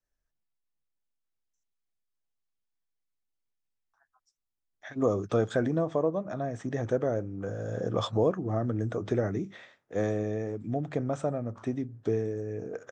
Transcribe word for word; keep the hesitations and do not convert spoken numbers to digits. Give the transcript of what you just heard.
حلو قوي. طيب خلينا فرضا انا يا سيدي هتابع ال- الاخبار وهعمل اللي انت قلت لي عليه. آه، ممكن مثلا ابتدي